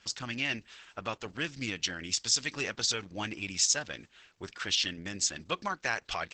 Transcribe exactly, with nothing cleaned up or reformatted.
coming in about the Rhythmia journey, specifically episode one eighty-seven with Christian Minson. Bookmark that podcast.